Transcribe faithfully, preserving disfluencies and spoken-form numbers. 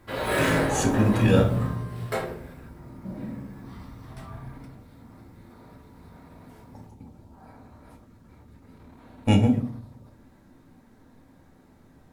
Sıkıntı ya. Hı hı.